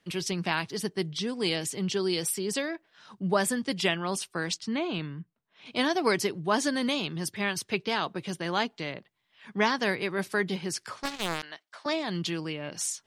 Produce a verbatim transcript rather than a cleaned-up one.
Interesting fact is that the Julius in Julius Caesar wasn't the general's first name. In other words, it wasn't a name his parents picked out because they liked it. Rather, it referred to his clan, Clan Julius.